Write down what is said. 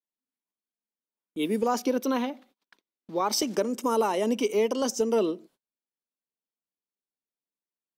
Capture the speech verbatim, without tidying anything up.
AB BLAS की रचना है। वार्षिक ग्रंथमाला यानी कि एटलस जनरल